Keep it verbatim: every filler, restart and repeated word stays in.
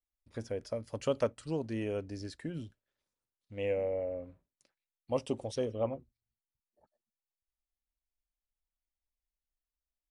Après, ça va être ça. Enfin, tu vois, tu as toujours des, euh, des excuses, mais euh, moi, je te conseille vraiment.